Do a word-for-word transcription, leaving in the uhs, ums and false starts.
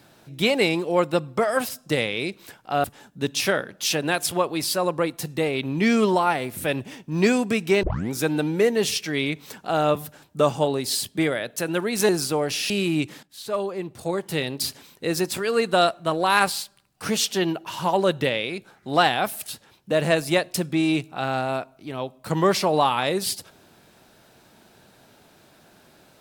beginning or the birthday of the church. And that's what we celebrate today, new life and new beginnings and the ministry of the Holy Spirit. And the reason is, or she, so important is it's really the, the last Christian holiday left that has yet to be, uh, you know, commercialized.